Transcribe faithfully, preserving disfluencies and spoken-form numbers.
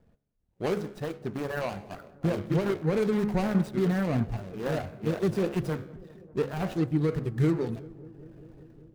What does it take to be an airline pilot? Yeah, what are, what are the requirements to be an airline pilot? Yeah, yeah. It's a, it's a, actually, if you look at the Google